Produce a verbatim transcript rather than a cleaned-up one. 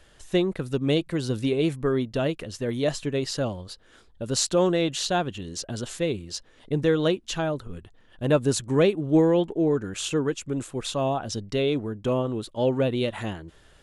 Think of the makers of the Avebury Dyke as their yesterday selves, of the Stone Age savages as a phase in their late childhood, and of this great world order Sir Richmond foresaw as a day where dawn was already at hand.